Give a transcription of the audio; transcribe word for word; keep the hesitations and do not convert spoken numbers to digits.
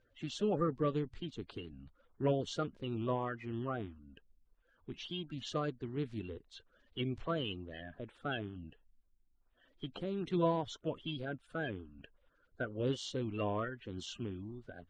she saw her brother Peterkin roll something large and round, which he beside the rivulet, in playing there, had found. He came to ask what he had found, that was so large and smooth, and